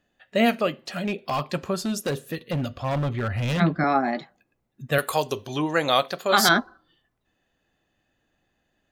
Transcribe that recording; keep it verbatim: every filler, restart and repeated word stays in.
They have like tiny octopuses that fit in the palm of your hand. Oh, God. They're called the blue ring octopus. Uh-huh.